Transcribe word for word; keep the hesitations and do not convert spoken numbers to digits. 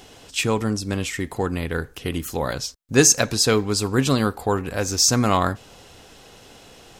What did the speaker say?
Children's Ministry Coordinator Katie Flores. This episode was originally recorded as a seminar